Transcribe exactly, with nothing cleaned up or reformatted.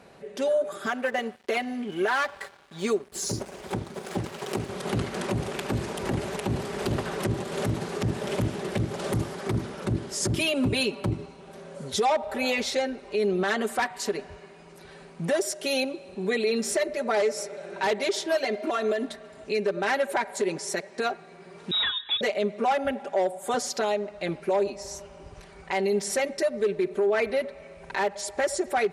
two hundred ten lakh youths. Scheme B, job creation in manufacturing. This scheme will incentivize additional employment in the manufacturing sector, the employment of first-time employees. An incentive will be provided at specified